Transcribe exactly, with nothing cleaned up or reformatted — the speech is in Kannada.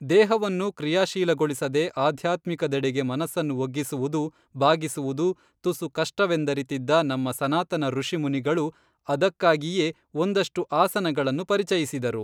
ದೇಹವನ್ನು ಕ್ರಿಯಾಶೀಲಗೊಳಿಸದೆ ಆಧ್ಯಾತ್ಮಿಕದೆಡೆಗೆ ಮನಸ್ಸನ್ನು ಒಗ್ಗಿಸುವುದು, ಬಾಗಿಸುವುದು ತುಸು ಕಷ್ಟವೆಂದರಿತಿದ್ದ ನಮ್ಮ ಸನಾತನ ಋಷಿಮುನಿಗಳು ಅದಕ್ಕಾಗಿಯೇ ಒಂದಷ್ಟು ಆಸನಗಳನ್ನು ಪರಿಚಯಿಸಿದರು.